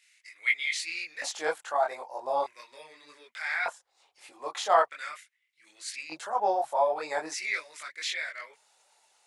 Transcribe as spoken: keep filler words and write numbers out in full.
And when you see mischief trotting along the lone little path, if you look sharp enough, you will see trouble following at his heels like a shadow.